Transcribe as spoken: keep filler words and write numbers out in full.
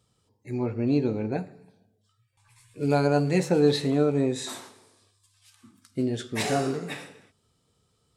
hemos venido, ¿verdad? La grandeza del Señor es inescrutable.